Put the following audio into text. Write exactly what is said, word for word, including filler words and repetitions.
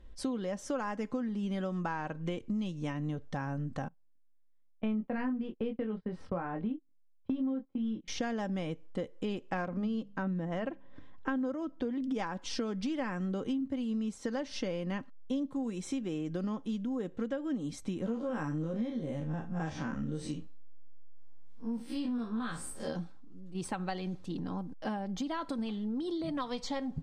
sulle assolate colline lombarde negli anni Ottanta. Entrambi eterosessuali, Timothée Chalamet e Armie Hammer hanno rotto il ghiaccio girando in primis la scena in cui si vedono i due protagonisti rotolando nell'erba baciandosi. Un film must di San Valentino, uh, girato nel millenovecentottantaquattro,